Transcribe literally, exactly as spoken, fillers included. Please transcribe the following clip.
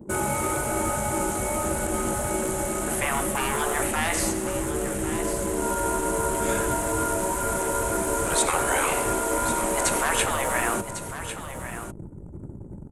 Feeling pain on your face? But it's not real. It's virtually real. It's virtually real.